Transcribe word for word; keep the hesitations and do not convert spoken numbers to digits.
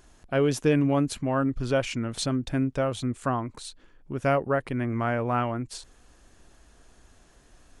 I was then once more in possession of some ten thousand francs, without reckoning my allowance.